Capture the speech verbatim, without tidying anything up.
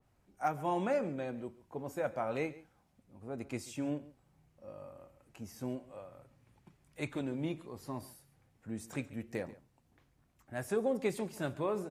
avant même, même de commencer à parler donc, des questions euh, qui sont euh, économiques au sens plus strict du terme. La seconde question qui s'impose,